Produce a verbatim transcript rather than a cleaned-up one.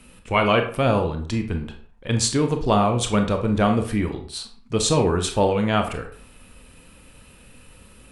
Twilight fell and deepened, and still the plows went up and down the fields, the sowers following after.